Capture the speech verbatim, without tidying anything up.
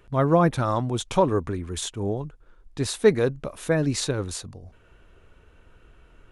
My right arm was tolerably restored, disfigured but fairly serviceable.